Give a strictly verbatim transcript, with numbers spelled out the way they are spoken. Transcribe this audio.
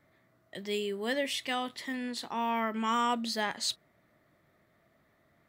The wither skeletons are mobs that